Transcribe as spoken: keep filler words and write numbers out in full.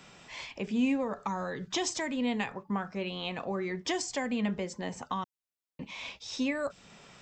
If you are, are just starting in network marketing or you're just starting a business online, here